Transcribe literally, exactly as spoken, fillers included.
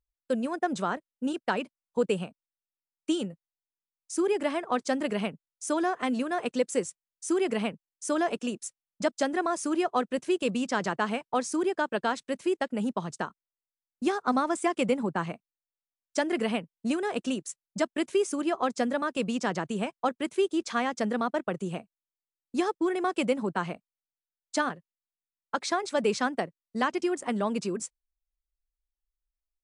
तो न्यूनतम ज्वार नीप टाइड होते हैं। तीन, सूर्य ग्रहण और चंद्र ग्रहण, सोलर एंड ल्यूनर एक्लिप्सिस। सूर्य ग्रहण, सोलर एक्लिप्स, जब चंद्रमा सूर्य और पृथ्वी के बीच आ जाता है और सूर्य का प्रकाश पृथ्वी तक नहीं पहुंचता। यह अमावस्या के दिन होता है। चंद्र ग्रहण, ल्यूनर एक्लिप्स, जब पृथ्वी सूर्य और चंद्रमा के बीच आ जाती है और पृथ्वी की छाया चंद्रमा पर पड़ती है। यह पूर्णिमा के दिन होता है। चार, अक्षांश व देशांतर, लैटिट्यूड्स एंड लॉन्गिट्यूड्स।